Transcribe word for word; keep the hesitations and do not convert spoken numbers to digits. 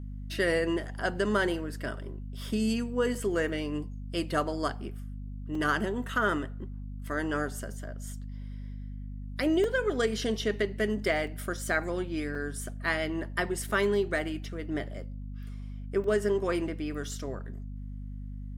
of the money was coming. He was living a double life, not uncommon for a narcissist. I knew the relationship had been dead for several years, and I was finally ready to admit it. It wasn't going to be restored.